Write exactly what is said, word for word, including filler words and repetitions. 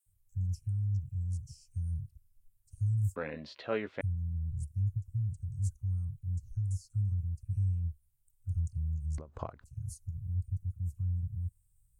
And the challenge is share it. Tell your friends, tell your family members. Make a point to at least go out and tell somebody today about the Energy Love Podcast so that more people can find it, more